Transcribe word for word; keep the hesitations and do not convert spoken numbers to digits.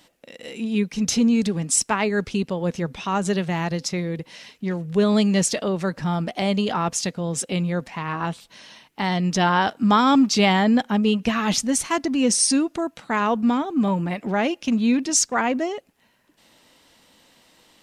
you continue to inspire people with your positive attitude, your willingness to overcome any obstacles in your path. And uh, Mom Jen, I mean, gosh, this had to be a super proud mom moment, right? Can you describe it?